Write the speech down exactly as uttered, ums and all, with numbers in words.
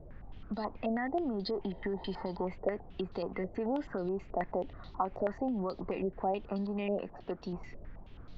But another major issue she suggested is that the civil service started outsourcing work that required engineering expertise.